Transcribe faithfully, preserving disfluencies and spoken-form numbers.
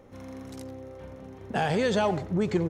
Now here's how we can